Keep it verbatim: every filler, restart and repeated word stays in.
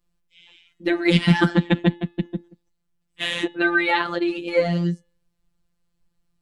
The reality, the reality is